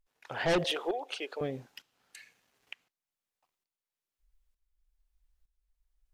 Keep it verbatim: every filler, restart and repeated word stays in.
Red Hook? Calma aí.